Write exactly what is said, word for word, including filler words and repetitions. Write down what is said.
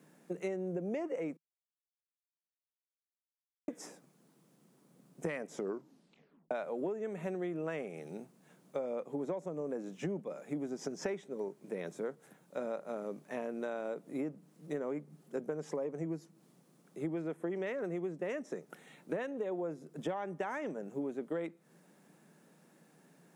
In the mid eighties, dancer uh, William Henry Lane, uh, who was also known as Juba, he was a sensational dancer, uh, um, and uh, he had, you know, he had been a slave, and he was he was a free man, and he was dancing. Then there was John Diamond, who was a great